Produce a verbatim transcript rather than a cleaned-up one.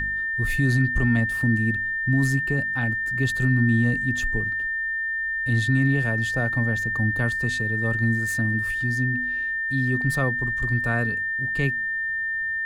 O Fusing promete fundir música, arte, gastronomia e desporto. A Engenharia Rádio está à conversa com Carlos Teixeira, da organização do Fusing, e eu começava por perguntar o que é